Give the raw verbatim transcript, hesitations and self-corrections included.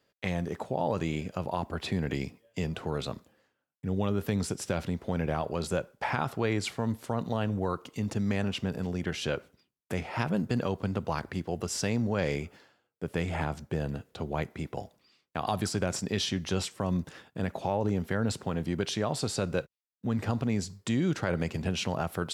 and equality of opportunity in tourism. You know, one of the things that Stephanie pointed out was that pathways from frontline work into management and leadership, they haven't been open to Black people the same way that they have been to white people. Now, obviously, that's an issue just from an equality and fairness point of view, but she also said that when companies do try to make intentional efforts